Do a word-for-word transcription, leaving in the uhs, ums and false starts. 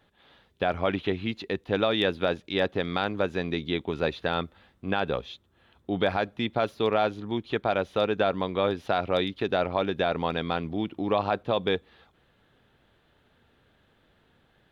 در حالی که هیچ اطلاعی از وضعیت من و زندگی گذشته‌ام نداشت. او به حدی پست و رذل بود که پرستار درمانگاه صحرایی که در حال درمان من بود او را حتی به